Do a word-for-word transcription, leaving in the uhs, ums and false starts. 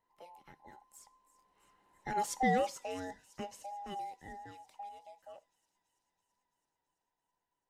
And I suppose uh, I've seen many in my community group.